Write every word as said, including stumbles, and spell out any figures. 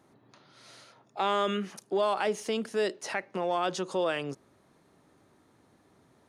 Um, well, I think that technological anxiety